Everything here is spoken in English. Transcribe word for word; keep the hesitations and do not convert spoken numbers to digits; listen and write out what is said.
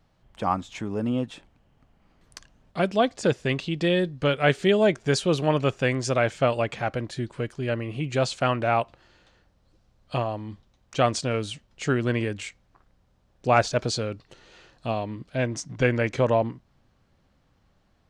Jon's true lineage? I'd like to think he did, but I feel like this was one of the things that I felt like happened too quickly. I mean, he just found out um, Jon Snow's true lineage last episode, um, and then they killed him